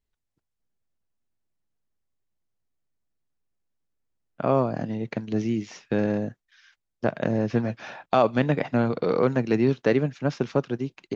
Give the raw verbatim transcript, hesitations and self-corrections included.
اه يعني كان لذيذ. ف- لا، آه، فيلم حلو. اه بما انك احنا قلنا جلاديتور تقريبا في نفس الفترة دي،